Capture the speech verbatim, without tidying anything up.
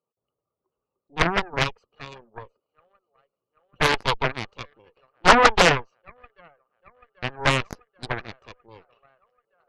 No one likes playing with things that don't have technique. No one does. Unless you don't have technique.